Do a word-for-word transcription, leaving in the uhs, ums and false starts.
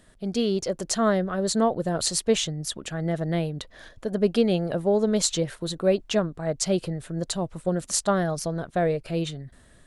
Indeed, at the time I was not without suspicions, which I never named, that the beginning of all the mischief was a great jump I had taken from the top of one of the stiles on that very occasion.